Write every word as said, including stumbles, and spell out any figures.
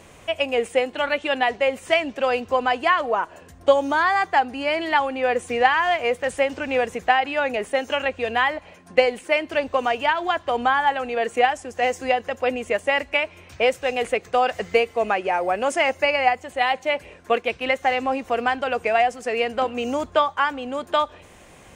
En el Centro Regional del Centro, en Comayagua. Tomada también la universidad, este centro universitario en el Centro Regional del Centro en Comayagua, tomada la universidad. Si usted es estudiante, pues ni se acerque, esto en el sector de Comayagua. No se despegue de H C H porque aquí le estaremos informando lo que vaya sucediendo minuto a minuto.